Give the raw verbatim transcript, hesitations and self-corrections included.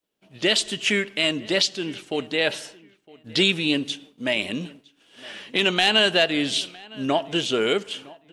destitute and destined for death, deviant man, in a manner that is not deserved,